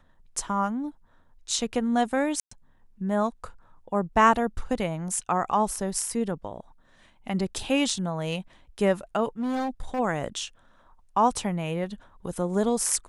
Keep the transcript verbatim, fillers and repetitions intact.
Tongue, chicken livers, milk, or batter puddings are also suitable, and occasionally give oatmeal porridge, alternated with a little squeeze